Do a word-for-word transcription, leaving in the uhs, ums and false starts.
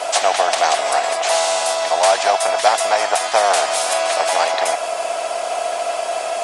Snowbird Mountain Range. The lodge opened about May the third of nineteen